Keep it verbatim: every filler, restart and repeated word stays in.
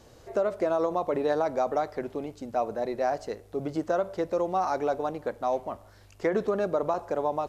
તરફ કેનાલોમાં પડી રહેલા ગાબડા ખેડૂતોની ચિંતા વધારી રહ્યા છે, તો બીજી તરફ ખેતરોમાં આગ લાગવાની ઘટનાઓ પણ ખેડૂતોને બરબાદ કરવામાં